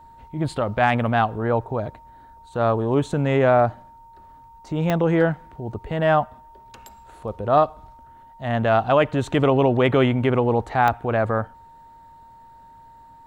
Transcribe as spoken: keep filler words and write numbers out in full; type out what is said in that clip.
you can start banging them out real quick. So we loosen the uh, T-handle here, pull the pin out, flip it up, and uh, I like to just give it a little wiggle. You can give it a little tap, whatever.